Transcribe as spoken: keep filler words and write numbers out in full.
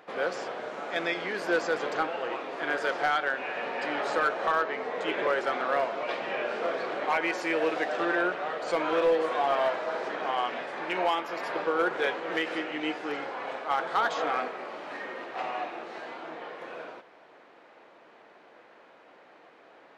this, and they use this as a template and as a pattern to start carving decoys on their own. Obviously a little bit cruder, some little uh, um, nuances to the bird that make it uniquely uh, caution on.